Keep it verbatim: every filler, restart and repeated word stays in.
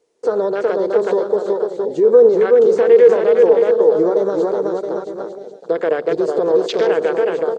その中でこそ十分に発揮されるのだと言われました。だからキリストの力が